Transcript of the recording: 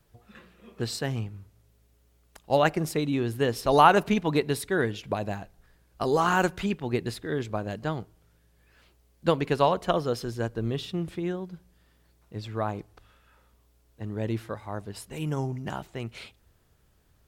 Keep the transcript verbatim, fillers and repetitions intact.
the same. All I can say to you is this. A lot of people get discouraged by that. A lot of people get discouraged by that. Don't. Don't, because all it tells us is that the mission field is ripe and ready for harvest. They know nothing.